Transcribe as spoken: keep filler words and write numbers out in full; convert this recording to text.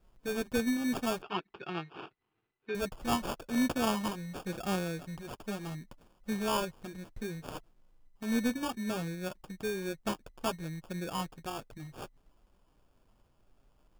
Ze had zevenendertig acht acht. Ze had vast into her hands his arrows and his torment, his life and his peace, and we did not know what to do with that problem from the outer darkness.